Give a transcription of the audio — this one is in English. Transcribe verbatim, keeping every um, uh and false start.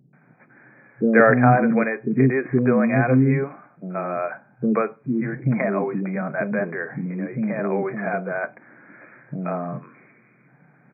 There are times when it, it is spilling out of you, uh, but you you can't always be on that bender. You know, you can't always have that um,